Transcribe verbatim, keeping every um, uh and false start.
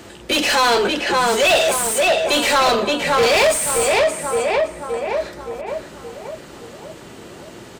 become, become this, this, become, become this, this, this, this, this.